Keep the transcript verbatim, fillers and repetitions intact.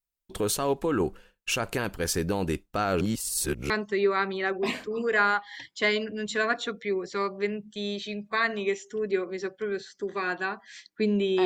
Sao Paulo, chacun précédent des pages. Quanto io ami la cultura, cioè non ce la faccio più, so venticinque anni che studio, mi sono proprio stufata, quindi